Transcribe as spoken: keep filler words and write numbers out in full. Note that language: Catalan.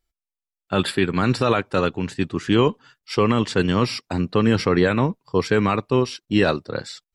Els firmants de l'acta de constitució són els senyors Antonio Soriano, José Martos i altres.